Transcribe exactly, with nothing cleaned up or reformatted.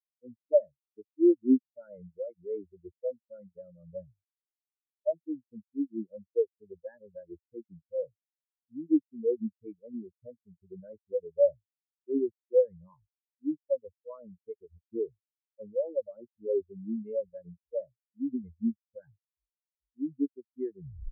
Instead, the cool blue sky and bright rays of the sun shine down on them. Something completely unfit for the battle that was taking place. Neither shinobi paid any attention to the nice weather though. They were squaring off. We sent a flying kick at Haku. A wall of ice rose and we nailed that instead, leaving a huge crack. We disappeared in it.